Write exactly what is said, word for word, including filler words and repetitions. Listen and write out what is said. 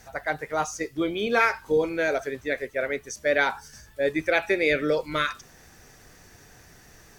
attaccante classe duemila, con la Fiorentina che chiaramente spera eh, di trattenerlo, ma